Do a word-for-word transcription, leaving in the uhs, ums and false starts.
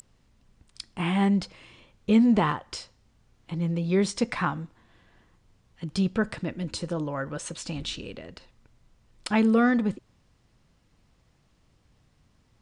And in that, and in the years to come, a deeper commitment to the Lord was substantiated. I learned with